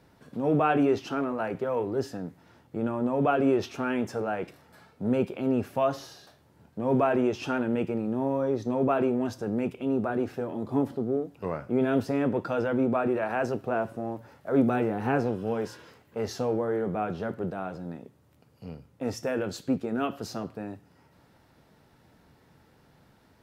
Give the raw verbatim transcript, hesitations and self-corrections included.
Nobody is trying to like, yo, listen, you know, nobody is trying to like make any fuss. Nobody is trying to make any noise. Nobody wants to make anybody feel uncomfortable. Right. You know what I'm saying? Because everybody that has a platform, everybody that has a voice is so worried about jeopardizing it. Mm. Instead of speaking up for something